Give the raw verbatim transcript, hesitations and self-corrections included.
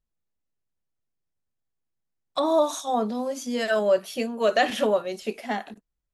哦，好东西我听过，但是我没去看。